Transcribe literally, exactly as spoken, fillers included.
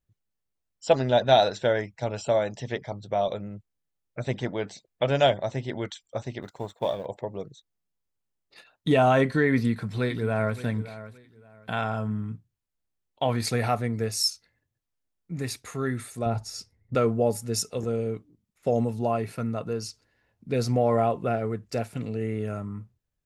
something like that that's very kind of scientific comes about, and I think it would. I don't know. I think it would. I think it would cause quite a lot of problems. Yeah, I agree with you completely there. I think um, obviously having this this proof that there was this other form of life and that there's there's more out there would definitely um,